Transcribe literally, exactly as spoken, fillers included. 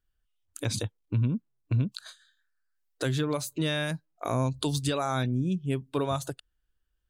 Jasně. Mhm. Mhm. Takže vlastně a to vzdělání je pro vás taky